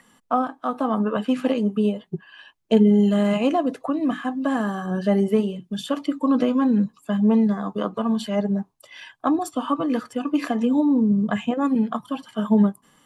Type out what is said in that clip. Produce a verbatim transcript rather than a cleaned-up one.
اه اه طبعا بيبقى فيه فرق كبير. العيلة بتكون محبة غريزية، مش شرط يكونوا دايما فاهميننا أو بيقدروا مشاعرنا. أما الصحاب الاختيار بيخليهم أحيانا أكتر تفهما.